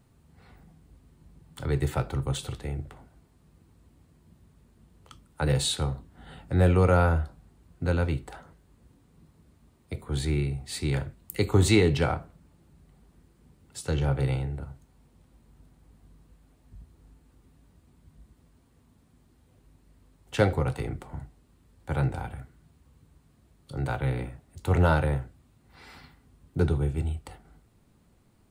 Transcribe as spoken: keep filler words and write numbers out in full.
Avete fatto il vostro tempo. Adesso è nell'ora della vita. E così sia. E così è già. Sta già avvenendo. C'è ancora tempo per andare. Andare e tornare da dove venite.